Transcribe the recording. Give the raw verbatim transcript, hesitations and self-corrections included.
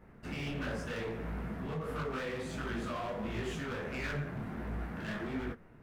team as they look for ways to resolve the issue at hand. And we would